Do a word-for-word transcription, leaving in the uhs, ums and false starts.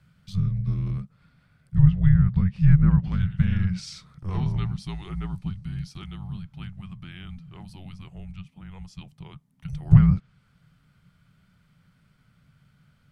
and uh, it was weird. Like, he had never played bass. I was um, never someone. I never played bass. I never really played with a band. I was always at home just playing on my self-taught guitar. With